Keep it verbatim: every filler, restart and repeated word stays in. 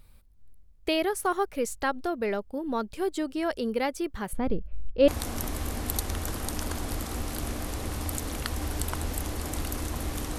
ତେରଶହ ଖ୍ରୀଷ୍ଟାବ୍ଦ ବେଳକୁ ମଧ୍ୟଯୁଗୀୟ ଇଂରାଜୀ ଭାଷାରେ ଏ